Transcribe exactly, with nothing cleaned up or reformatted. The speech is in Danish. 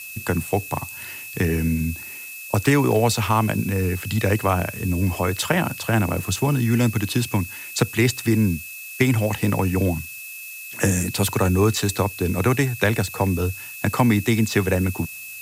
gør den frugtbar. Øhm, og derudover så har man, øh, fordi der ikke var nogen høje træer, træerne var forsvundet i Jylland på det tidspunkt, så blæste vinden benhårdt hen over jorden. Øh, så skulle der noget til at stoppe den, og det var det, Dalgas kom med. Han kom med ideen til, hvordan man kunne